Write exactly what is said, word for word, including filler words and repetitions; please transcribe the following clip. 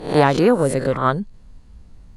The idea was a good one.